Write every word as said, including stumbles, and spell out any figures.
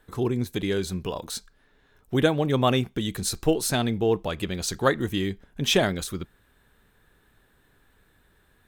recordings, videos and blogs. We don't want your money, but you can support Sounding Board by giving us a great review and sharing us with